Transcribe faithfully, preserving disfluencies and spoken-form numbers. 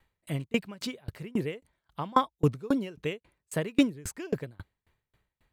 Antique ᱢᱟᱹᱪᱤ ᱟᱹᱠᱷᱨᱤᱧ ᱨᱮ ᱟᱢᱟᱜ ᱩᱫᱽᱜᱟᱹᱣ ᱧᱮᱞᱛᱮ ᱥᱟᱹᱨᱤᱜᱮᱧ ᱨᱟᱹᱥᱠᱟᱹ ᱟᱠᱟᱱᱟ ᱾